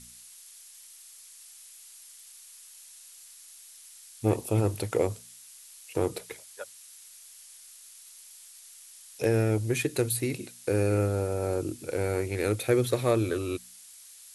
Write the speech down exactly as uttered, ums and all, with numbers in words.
اه فهمتك اه فهمتك. آه مش التمثيل، آه آه يعني انا بحب بصراحة